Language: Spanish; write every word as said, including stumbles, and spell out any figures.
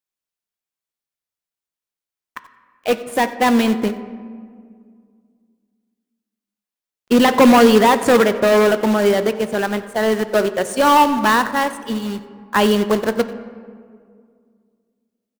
Exactamente. Y la comodidad, sobre todo, la comodidad de que solamente sales de tu habitación, bajas y ahí encuentras lo que...